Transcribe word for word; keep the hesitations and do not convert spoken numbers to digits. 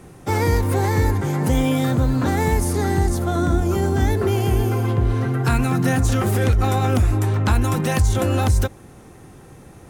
They have a message for you and me. I know that you feel all, I know that you're lost.